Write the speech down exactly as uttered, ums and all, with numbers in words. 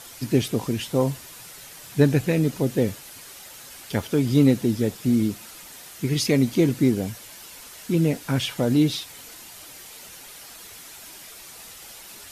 είτε στο Χριστό δεν πεθαίνει ποτέ. Και αυτό γίνεται γιατί η χριστιανική ελπίδα είναι ασφαλής